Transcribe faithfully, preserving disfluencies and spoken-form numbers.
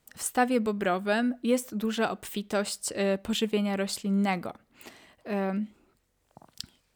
W stawie bobrowym jest duża obfitość pożywienia roślinnego.